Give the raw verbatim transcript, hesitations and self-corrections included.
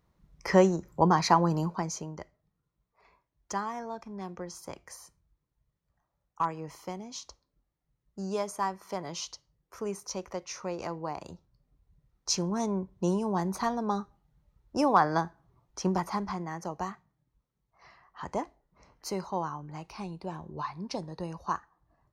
可以，我马上为您换新的。Dialogue number six. Are you finished? Yes, I've finished. Please take the tray away. 请问您用完餐了吗？用完了，请把餐盘拿走吧。好的，最后啊，我们来看一段完整的对话。